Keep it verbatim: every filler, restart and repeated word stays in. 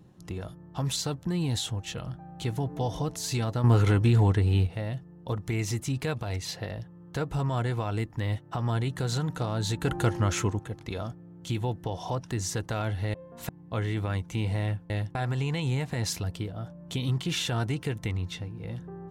दिया। हम सब ने ये सोचा कि वो बहुत ज़्यादा मगरबी हो रही है और बेइज्जती का बाइस है। तब हमारे वालिद ने हमारी कज़न का जिक्र करना शुरू कर दिया कि वो बहुत इज़्ज़तदार है और रिवायती है। फैमिली ने यह फैसला किया कि इनकी शादी कर देनी चाहिए।